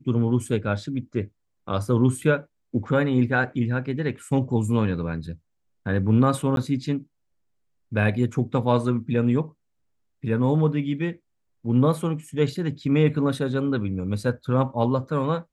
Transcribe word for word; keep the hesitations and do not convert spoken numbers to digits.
durumu Rusya'ya karşı bitti. Aslında Rusya Ukrayna'yı ilha- ilhak ederek son kozunu oynadı bence. Hani bundan sonrası için belki de çok da fazla bir planı yok. Planı olmadığı gibi bundan sonraki süreçte de kime yakınlaşacağını da bilmiyor. Mesela Trump Allah'tan ona